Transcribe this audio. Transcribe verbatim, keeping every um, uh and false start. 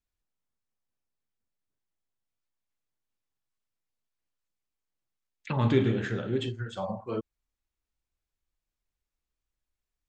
哦，对对，是的，尤其是小红书。